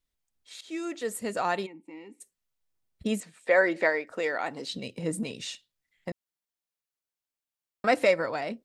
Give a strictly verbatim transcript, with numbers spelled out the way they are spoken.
Huge as his audience is, he's very, very clear on his ni his niche. And my favorite way